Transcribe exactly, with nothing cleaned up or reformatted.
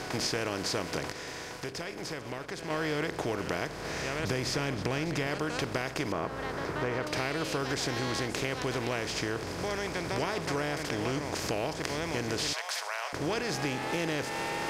set on something. The Titans have Marcus Mariota at quarterback. They signed Blaine Gabbert to back him up. They have Tyler Ferguson, who was in camp with him last year. Why draft Luke Falk in the sixth round? What is the N F L